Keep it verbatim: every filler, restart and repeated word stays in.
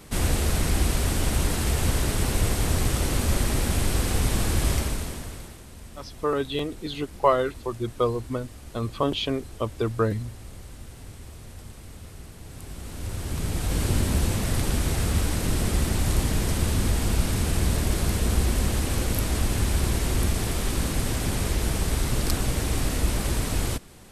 Asparagine is required for development and function of the brain.